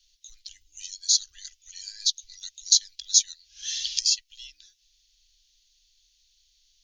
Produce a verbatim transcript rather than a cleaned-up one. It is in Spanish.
Contribuye a desarrollar cualidades como la concentración, disciplina